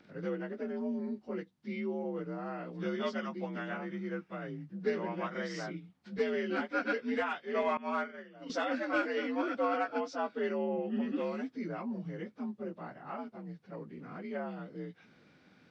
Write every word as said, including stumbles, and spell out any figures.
De verdad que tenemos un colectivo, ¿verdad? Una Yo digo que nos pongan a dirigir el país. De lo vamos a arreglar. Sí. De verdad que, mira, eh, lo vamos a arreglar. Tú sabes que nos reímos y toda la cosa, pero con toda honestidad, mujeres tan preparadas, tan extraordinarias. Eh,